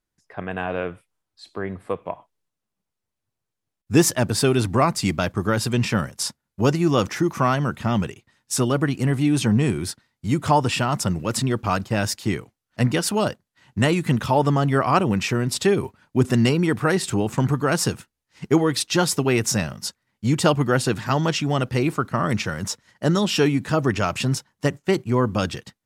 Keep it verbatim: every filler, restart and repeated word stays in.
coming out of spring football. This episode is brought to you by Progressive Insurance. Whether you love true crime or comedy, celebrity interviews or news, you call the shots on what's in your podcast queue. And guess what? Now you can call them on your auto insurance too with the Name Your Price tool from Progressive. It works just the way it sounds. You tell Progressive how much you want to pay for car insurance, and they'll show you coverage options that fit your budget.